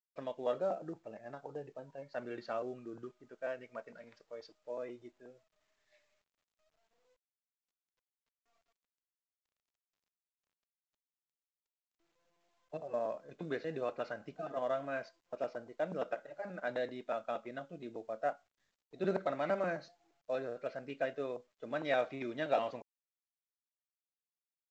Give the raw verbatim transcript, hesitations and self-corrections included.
sama keluarga, aduh paling enak udah di pantai sambil di saung duduk gitu kan, nikmatin angin sepoi-sepoi gitu. Oh, itu biasanya di Hotel Santika orang-orang mas. Hotel Santika kan letaknya kan ada di Pangkal Pinang tuh di ibu kota. Itu dekat mana-mana mas. Oh di Hotel Santika itu. Cuman ya view-nya nggak langsung